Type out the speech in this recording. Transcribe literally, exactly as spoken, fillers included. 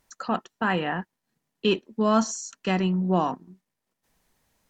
caught fire. It was getting warm.